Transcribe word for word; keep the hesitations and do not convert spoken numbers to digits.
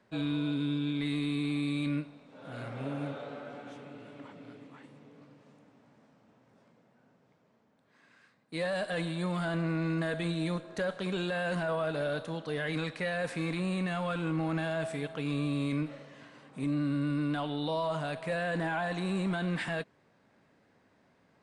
آمين. يا أيها النبي اتق الله ولا تطع الكافرين والمنافقين إن الله كان عليما حكيما.